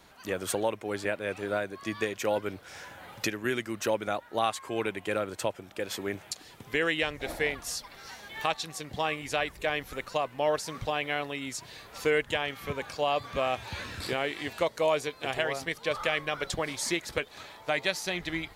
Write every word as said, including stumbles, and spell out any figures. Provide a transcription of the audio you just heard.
Yeah, there's a lot of boys out there today that did their job and did a really good job in that last quarter to get over the top and get us a win. Very young defence. Hutchinson playing his eighth game for the club. Morrison playing only his third game for the club. Uh, you know, you've got guys at uh, Harry Smith just game number twenty-six, but they just seem to be